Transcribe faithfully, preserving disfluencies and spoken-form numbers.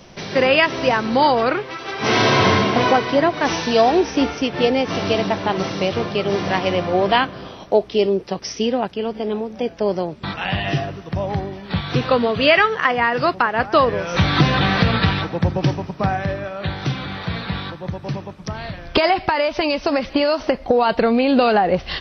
Estrellas de amor. En cualquier ocasión, si, si, tiene, si quiere cazar los perros, quiere un traje de boda o quiere un tuxedo, aquí lo tenemos de todo. Y como vieron, hay algo para todos. ¿Qué les parecen esos vestidos de cuatro mil dólares?